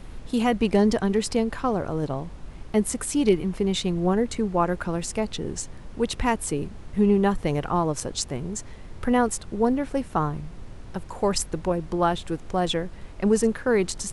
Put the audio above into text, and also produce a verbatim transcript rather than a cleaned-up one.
He had begun to understand color a little, and succeeded in finishing one or two watercolor sketches, which Patsy, who knew nothing at all of such things, pronounced wonderfully fine. Of course the boy blushed with pleasure, and was encouraged to